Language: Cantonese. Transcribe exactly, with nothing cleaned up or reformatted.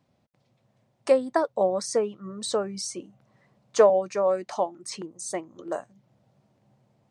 記得我四五歲時坐在堂前乘涼